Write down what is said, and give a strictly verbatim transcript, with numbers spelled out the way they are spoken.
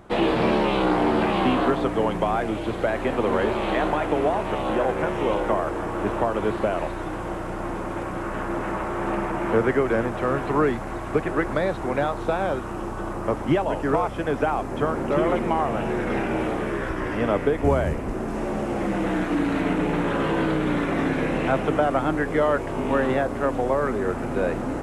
Steve Grissom going by, who's just back into the race, and Michael Waltrip, the yellow Pennzoil car, is part of this battle. There they go down in turn three. Look at Rick Mast going outside of yellow. Ricky caution Rupp. Is out. Turn Sterling Marlin in a big way. That's about a hundred yards from where he had trouble earlier today.